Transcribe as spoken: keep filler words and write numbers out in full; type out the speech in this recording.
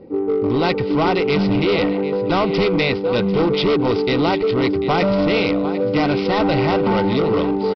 Black Friday is here. Don't miss the Docebo electric bike sale. Get seven hundred euros.